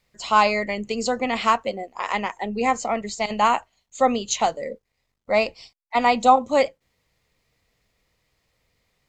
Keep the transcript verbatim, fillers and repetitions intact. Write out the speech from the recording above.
tired and things are going to happen and and and we have to understand that from each other, right? And I don't put